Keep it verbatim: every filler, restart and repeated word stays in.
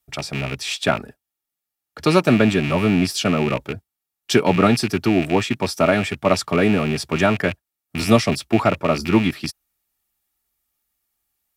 czasem nawet ściany. Kto zatem będzie nowym mistrzem Europy? Czy obrońcy tytułu Włosi postarają się po raz kolejny o niespodziankę, wznosząc puchar po raz drugi w historii?